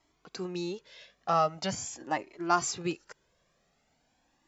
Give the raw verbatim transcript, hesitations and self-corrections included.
to me um just like last week